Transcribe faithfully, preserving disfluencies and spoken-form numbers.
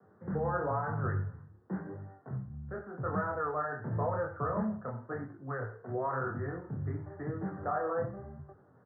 For laundry. This is the rather large bonus room, complete with water view, beach view, skylight,